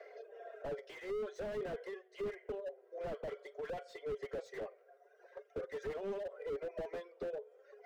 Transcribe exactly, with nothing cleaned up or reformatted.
adquirió ya en aquel tiempo una particular significación, porque llegó en un momento